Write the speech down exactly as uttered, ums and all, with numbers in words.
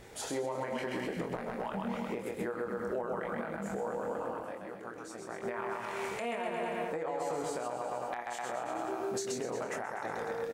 So you want to make sure you get the right one if you're ordering them for the one that you're purchasing right now. And they also sell extra mosquito attractant